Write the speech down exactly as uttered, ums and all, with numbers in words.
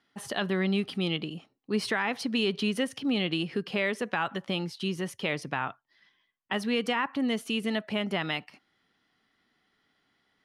Of the Renew community. We strive to be a Jesus community who cares about the things Jesus cares about. As we adapt in this season of pandemic,